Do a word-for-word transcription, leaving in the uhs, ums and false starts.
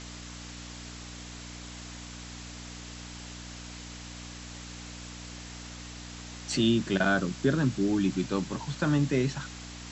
Sí, claro, pierden público y todo, por justamente esas